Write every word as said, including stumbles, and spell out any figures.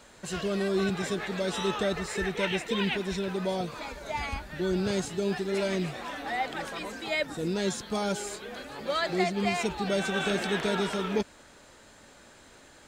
It one now intercepted by the title set it up, still in position of the ball. Going nice down to the line. It's a nice pass. It's been intercepted by the title set.